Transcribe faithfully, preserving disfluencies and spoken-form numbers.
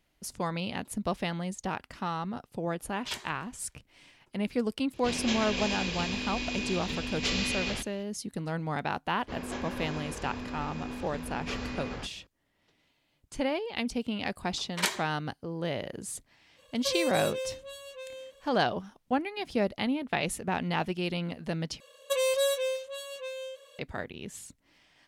for me at simplefamilies.com forward slash ask. And if you're looking for some more one-on-one help, I do offer coaching services. You can learn more about that at simplefamilies.com forward slash coach. Today, I'm taking a question from Liz, and she wrote, "Hello, wondering if you had any advice about navigating the material parties.